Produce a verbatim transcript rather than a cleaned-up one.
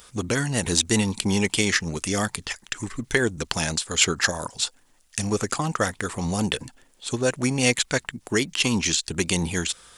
The Baronet has been in communication with the architect who prepared the plans for Sir Charles, and with a contractor from London, so that we may expect great changes to begin here.